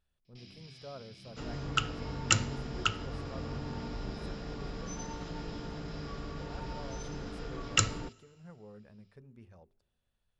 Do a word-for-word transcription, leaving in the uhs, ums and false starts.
When the king's daughter saw Jack, given her word, and it couldn't be helped.